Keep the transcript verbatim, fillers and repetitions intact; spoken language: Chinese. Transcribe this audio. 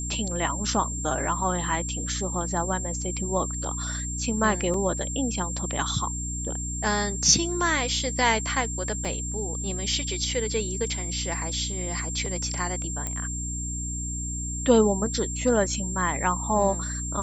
挺凉爽的，然后也还挺适合在外面 city walk 的。清迈给我的印象特别好。对，嗯，清迈是在泰国的北部，你们是只去了这一个城市，还是还去了其他的地方呀？对，我们只去了清迈，然后嗯、